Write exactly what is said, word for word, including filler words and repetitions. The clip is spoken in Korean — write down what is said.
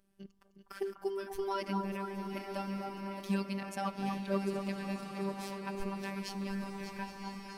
큰 꿈을 품어야 된다라고 했던 기억이 나서 여기서 때문에 아픔을 십 년 넘게